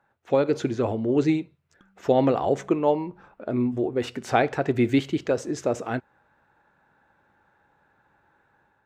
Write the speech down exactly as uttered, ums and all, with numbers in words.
Folge zu dieser Hormosi-Formel aufgenommen, ähm, wo ich gezeigt hatte, wie wichtig das ist, dass ein